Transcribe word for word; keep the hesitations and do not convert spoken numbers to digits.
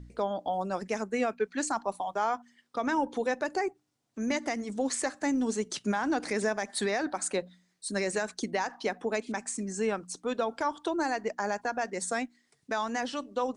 qu'on on a regardé un peu plus en profondeur comment on pourrait peut-être mettre à niveau certains de nos équipements, notre réserve actuelle, parce que c'est une réserve qui date, puis elle pourrait être maximisée un petit peu. Donc, quand on retourne à la, à la table à dessin, bien, on ajoute d'autres